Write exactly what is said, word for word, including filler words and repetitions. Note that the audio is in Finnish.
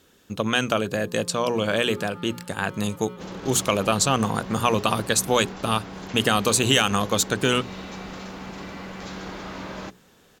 On mentaliteetti, että se on ollut jo elitellä pitkään, että niin kuin uskalletaan sanoa, että me halutaan oikeasti voittaa, mikä on tosi hienoa, koska kyllä